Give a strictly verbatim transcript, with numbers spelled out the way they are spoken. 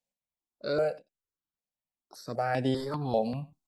เออสบายดีครับผม